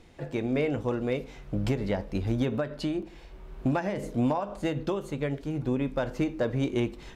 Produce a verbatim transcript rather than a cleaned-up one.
के main whole में गिर जाती है। ये बच्ची महज मौत से दो सेकंड की दूरी पर थी, तभी एक